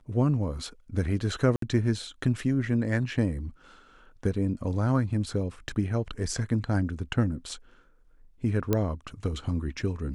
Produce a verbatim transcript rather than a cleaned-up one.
One was that he discovered to his confusion and shame that in allowing himself to be helped a second time to the turnips, he had robbed those hungry children.